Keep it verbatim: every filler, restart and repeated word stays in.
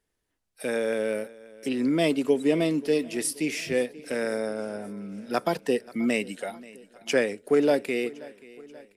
Eh, il medico ovviamente gestisce ehm, la parte medica, cioè quella che